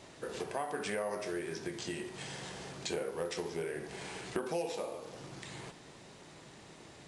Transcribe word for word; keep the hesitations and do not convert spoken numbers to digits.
The proper geometry is the key to retrofitting your pole cell.